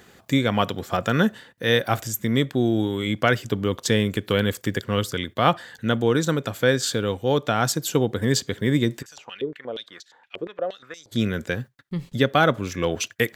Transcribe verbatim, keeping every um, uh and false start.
τι γαμάτο που θα ήταν ε, αυτή τη στιγμή που υπάρχει το blockchain και το εν εφ τι technology κτλ. Να μπορείς να μεταφέρεις, ξέρω εγώ, τα assets σου από παιχνίδι σε παιχνίδι, γιατί θα σου ανοίγουν και μαλακίες. Αυτό το πράγμα δεν γίνεται mm. για πάρα πολλούς λόγους. Ε,